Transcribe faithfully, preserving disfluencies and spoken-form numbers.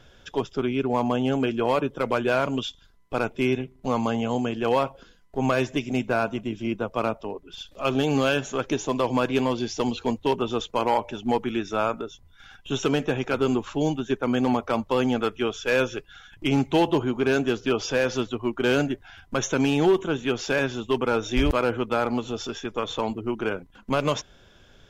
construir um amanhã melhor e trabalharmos para ter um amanhã melhor, com mais dignidade de vida para todos. Além da questão da Romaria, nós estamos com todas as paróquias mobilizadas, justamente arrecadando fundos e também numa campanha da Diocese, em todo o Rio Grande, as dioceses do Rio Grande, mas também em outras dioceses do Brasil, para ajudarmos essa situação do Rio Grande. Mas nós